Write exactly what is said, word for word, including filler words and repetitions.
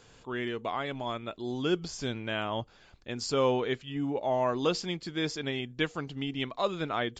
Radio, but I am on Libsyn now. And so if you are listening to this in a different medium other than iTunes,